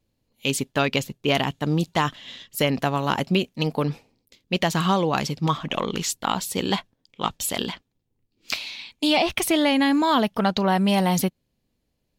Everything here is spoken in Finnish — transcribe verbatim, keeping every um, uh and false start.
ei sitten oikeasti tiedä, että mitä sen tavalla, että mi, niin kuin, mitä sä haluaisit mahdollistaa sille lapselle. Niin ja ehkä silleen näin maallikkona tulee mieleen sit